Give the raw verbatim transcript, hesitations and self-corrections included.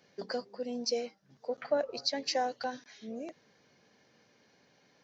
impinduka kuri njye kuko icyo nshaka ni